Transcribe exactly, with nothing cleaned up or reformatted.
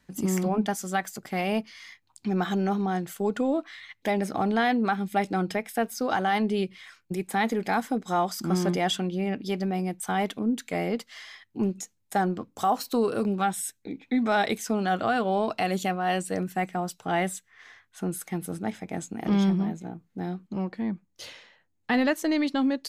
sich mhm. lohnt, dass du sagst, okay, wir machen nochmal ein Foto, stellen das online, machen vielleicht noch einen Text dazu. Allein die, die Zeit, die du dafür brauchst, kostet mhm. ja schon je, jede Menge Zeit und Geld. Und dann brauchst du irgendwas über x hundert Euro, ehrlicherweise im Verkaufspreis. Sonst kannst du es nicht vergessen, ehrlicherweise. Mhm. Ja. Okay. Eine letzte nehme ich noch mit.